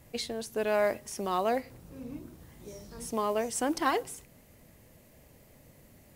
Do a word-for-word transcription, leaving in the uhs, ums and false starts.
Patients that are smaller, mm-hmm. yeah. smaller sometimes.